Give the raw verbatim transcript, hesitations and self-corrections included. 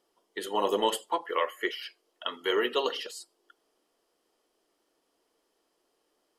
is one of the most popular fish and very delicious.